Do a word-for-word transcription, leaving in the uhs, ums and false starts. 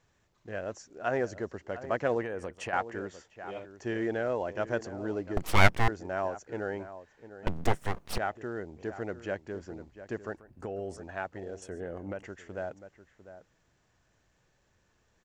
Yeah, that's. I think that's a good perspective. I kind of look at it as like chapters, too. You know, like I've had some really good chapters, and now it's entering a different chapter and different objectives and different goals and happiness or you know metrics for that.